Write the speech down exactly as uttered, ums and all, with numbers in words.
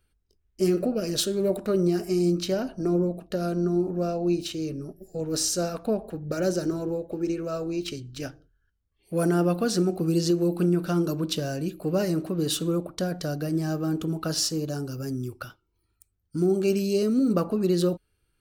Enkuba esuubirwa okutonnya enkya n'olwokutaano lwa wiiki eno olwo ssaako ku bbalaza n'olwokubiri lwa wiiki ejja. Wano abakozi mukubirizibwa okunnyuka nga bukyali kuba enkuba esobola okutaataaganya abantu mu kaseera nga bannyuka. Mu ngeri y'emu mbakubiriza